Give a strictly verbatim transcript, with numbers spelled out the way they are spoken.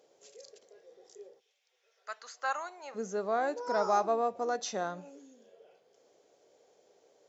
потусторонние вызывают кровавого палача